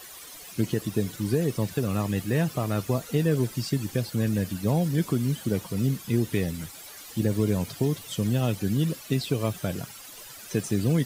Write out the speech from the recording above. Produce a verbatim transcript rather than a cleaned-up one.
Le capitaine Touzet est entré dans l'armée de l'air par la voie élève-officier du personnel navigant, mieux connu sous l'acronyme E O P N. Il a volé entre autres sur Mirage deux mille et sur Rafale. Cette saison, il